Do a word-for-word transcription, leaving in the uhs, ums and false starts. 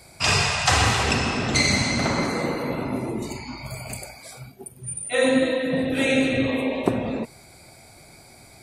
In three.